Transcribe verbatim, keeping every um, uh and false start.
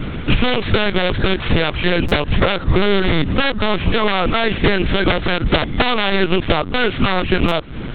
szóstego stycznia przyjęta w trzech do kościoła Najświętszego Serca Pana Jezusa, też na osiemnastego.